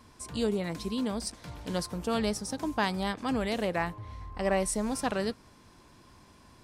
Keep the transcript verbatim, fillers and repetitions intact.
y Oriana Chirinos. En los controles nos acompaña Manuel Herrera. Agradecemos a Radio